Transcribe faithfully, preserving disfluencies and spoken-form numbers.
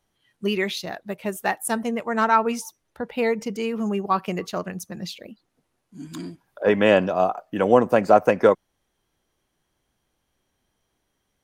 leadership, because that's something that we're not always prepared to do when we walk into children's ministry. Mm-hmm. Amen. Uh, you know, one of the things I think of